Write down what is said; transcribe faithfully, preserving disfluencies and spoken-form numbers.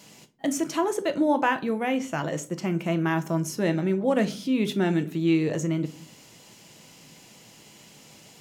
And so tell us a bit more about your race, Alice, the ten K marathon swim. I mean, what a huge moment for you as an individual.